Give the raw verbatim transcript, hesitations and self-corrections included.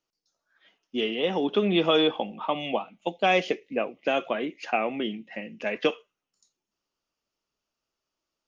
爺爺好鍾意去紅磡環福街食油炸鬼炒麵艇仔粥